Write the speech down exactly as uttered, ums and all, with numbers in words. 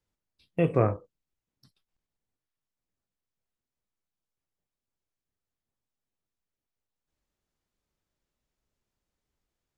Epa,